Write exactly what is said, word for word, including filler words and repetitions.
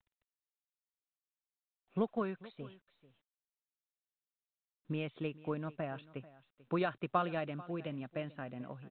Luku yksi. Mies liikkui nopeasti, pujahti paljaiden puiden ja pensaiden ohi.